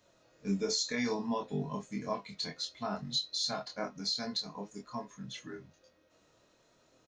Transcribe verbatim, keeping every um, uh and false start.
The scale model of the architect's plans sat at the center of the conference room.